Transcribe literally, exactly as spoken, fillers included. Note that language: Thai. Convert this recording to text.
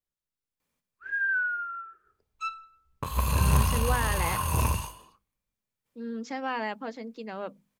ฉันว่าแหละอืมฉันว่าแหละพอฉันกินแล้วแบบ